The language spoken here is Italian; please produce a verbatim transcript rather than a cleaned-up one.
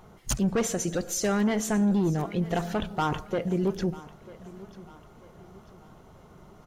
In questa situazione Sandino entra a far parte delle truppe